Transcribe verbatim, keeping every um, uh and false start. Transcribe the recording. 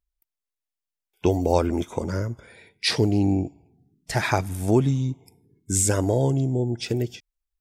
دنبال میکنم، چون این تحولی زمانی ممکنه که